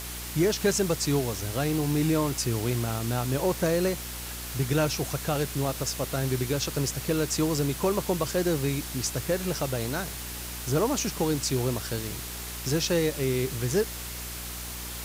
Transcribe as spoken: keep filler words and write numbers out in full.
יש קסם בציור הזה, ראינו מיליון ציורים מה, מהמאות האלה, בגלל שהוא חקר את תנועת השפתיים, ובגלל שאתה מסתכל על הציור הזה מכל מקום בחדר והיא מסתכלת לך בעיניים. זה לא משהו שקוראים ציורים אחרים. זה ש... וזה...